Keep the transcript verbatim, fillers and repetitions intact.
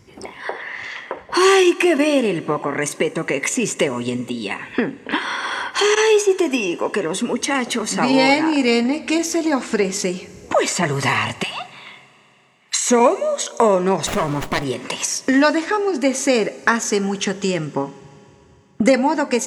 Hay que ver el poco respeto que existe hoy en día. Ay, si te digo que los muchachos ahora... Bien, Irene, ¿qué se le ofrece? Pues saludarte. ¿Somos o no somos parientes? Lo dejamos de ser hace mucho tiempo. De modo que